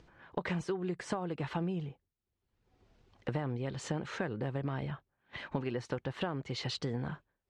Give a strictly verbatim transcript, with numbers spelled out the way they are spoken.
och hans olycksaliga familj. Vämjelsen sköljde över Maja. Hon ville störta fram till Kerstina,